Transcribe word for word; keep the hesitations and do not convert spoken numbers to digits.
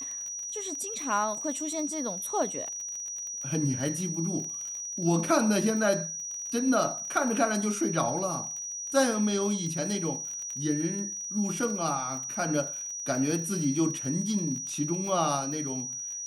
就是经常会出现这种错觉。你还记不住？我看的现在真的看着看着就睡着了，再也没有以前那种引人入胜啊，看着感觉自己就沉浸其中啊，那种